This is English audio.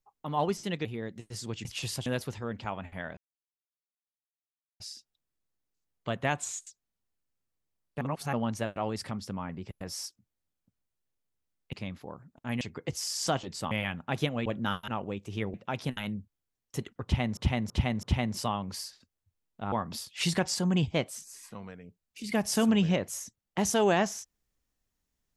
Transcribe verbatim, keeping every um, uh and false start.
I'm always in a good here. This is what you, it's just such, that's with her and Calvin Harris. But that's the ones that always comes to mind because it came for. I know it's such a good song, man. I can't wait. What not not wait to hear. I can't nine to or ten, ten, ten, ten songs. Uh, forms. She's got so many hits. So many. She's got so, so many, many hits. S O S.